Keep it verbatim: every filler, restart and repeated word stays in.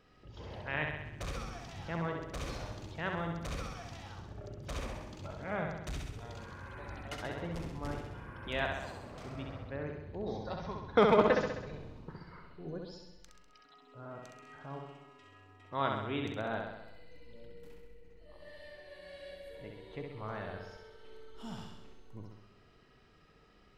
Ah, come on, come on. Ah. I think my yeah would be very. Oh, what? What's uh how? Oh, I'm really bad. They kicked my ass.